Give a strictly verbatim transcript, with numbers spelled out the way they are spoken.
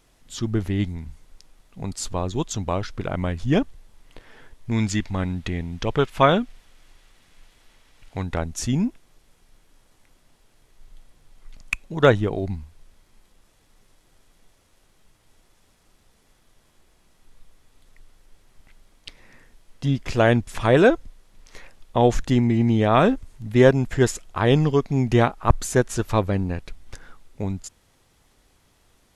zu bewegen. Und zwar so zum Beispiel einmal hier. Nun sieht man den Doppelpfeil und dann ziehen. Oder hier oben. Die kleinen Pfeile auf dem Lineal werden fürs Einrücken der Absätze verwendet. Und